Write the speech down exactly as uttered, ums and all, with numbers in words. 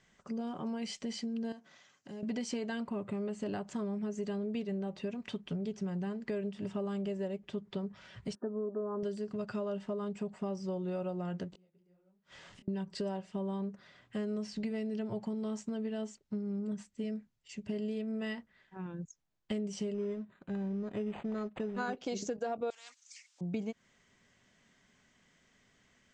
Haklı ama işte şimdi e, bir de şeyden korkuyorum. Mesela tamam Haziran'ın birinde atıyorum tuttum gitmeden görüntülü falan gezerek tuttum. İşte bu dolandırıcılık vakaları falan çok fazla oluyor oralarda diye biliyorum. Emlakçılar falan. Yani nasıl güvenirim o konuda aslında biraz hmm, nasıl diyeyim şüpheliyim ve Evet. endişeliyim. Ee, ev işini ne yapacağız? Belki işte daha böyle bilin